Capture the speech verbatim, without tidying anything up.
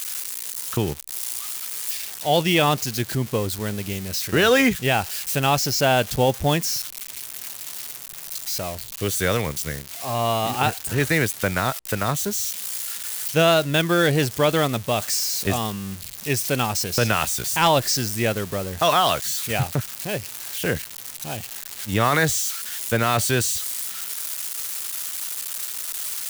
Cool. All the Antetokounmpos were in the game yesterday. Really? Yeah. Thanasis had twelve points. So. What's the other one's name? Uh, I, his name is Thana Thanasis? The member, his brother on the Bucks is, um, is Thanasis. Thanasis. Alex is the other brother. Oh, Alex. Yeah. Hey. Sure. Hi. Giannis, Thanasis.